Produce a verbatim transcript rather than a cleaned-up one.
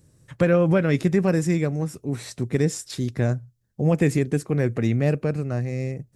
Pero bueno, ¿y qué te parece, digamos, uf, tú que eres chica, ¿cómo te sientes con el primer personaje